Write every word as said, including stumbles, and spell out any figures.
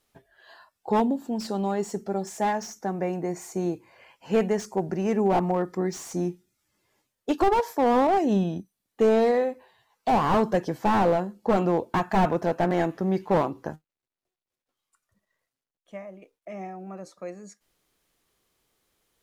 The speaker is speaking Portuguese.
Como funcionou esse processo também desse redescobrir o amor por si? E como foi ter... É alta que fala quando acaba o tratamento? Me conta. Kelly, é uma das coisas